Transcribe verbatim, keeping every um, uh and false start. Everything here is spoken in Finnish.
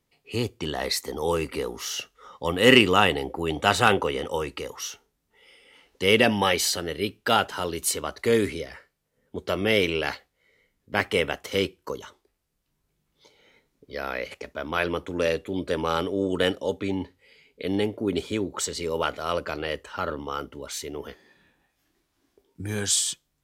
Heettiläisten oikeus on erilainen kuin tasankojen oikeus. Teidän maissanne rikkaat hallitsevat köyhiä, mutta meillä väkevät heikkoja. Ja ehkäpä maailma tulee tuntemaan uuden opin ennen kuin hiuksesi ovat alkaneet harmaantua sinuhen. Myös